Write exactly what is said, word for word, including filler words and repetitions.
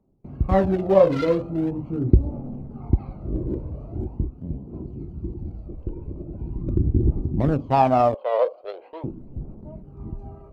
Hardly one knows me in truth. Many sign out